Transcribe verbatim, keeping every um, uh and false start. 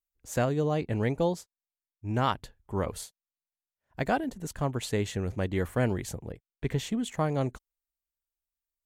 Cellulite and wrinkles? Not gross. I got into this conversation with my dear friend recently because she was trying on